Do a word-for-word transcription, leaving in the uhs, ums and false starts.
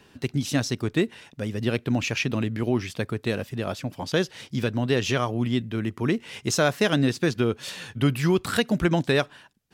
technicien à ses côtés, bah, il va directement chercher dans les bureaux juste à côté à la Fédération française, il va demander à Gérard Houllier de l'épauler, et ça va faire une espèce de, de duo très complémentaire.